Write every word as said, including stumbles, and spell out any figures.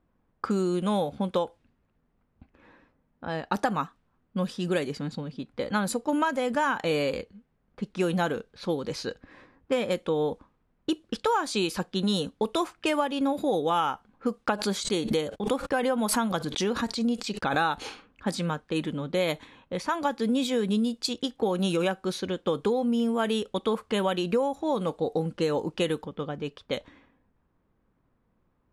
くの、ほんと、えー、頭の日ぐらいですよね、その日って。なので、そこまでが、えー、適用になるそうです。で、えっと、一足先に、音更け割の方は復活していて、音更け割はもうさんがつじゅうはちにちから始まっているので、さんがつにじゅうににち以降に予約すると、道民割、音更け割、両方のこう恩恵を受けることができて、